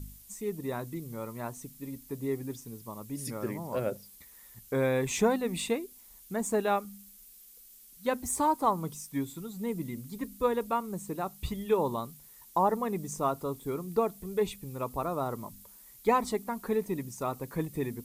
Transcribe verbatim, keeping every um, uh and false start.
tavsiyedir yani bilmiyorum ya siktir git de diyebilirsiniz bana bilmiyorum siktir ama. Evet. E, şöyle bir şey mesela ya bir saat almak istiyorsunuz ne bileyim gidip böyle ben mesela pilli olan Armani bir saate atıyorum dört bin beş bin lira para vermem. Gerçekten kaliteli bir saate kaliteli bir